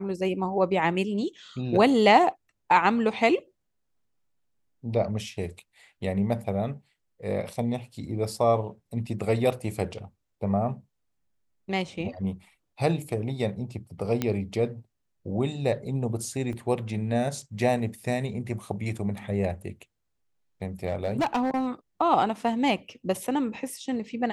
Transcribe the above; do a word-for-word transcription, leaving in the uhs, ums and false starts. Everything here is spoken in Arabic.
اعامله زي ما هو بيعاملني، لا ولا اعامله حلو؟ لا مش هيك. يعني مثلا آه، خلينا نحكي إذا صار أنت تغيرتي فجأة، تمام، ماشي. يعني هل فعليا أنت بتتغيري جد، ولا إنه بتصيري تورجي الناس جانب ثاني أنت مخبيته من حياتك؟ فهمتي علي؟ لا هو اه انا فاهماك، بس انا ما بحسش ان في بني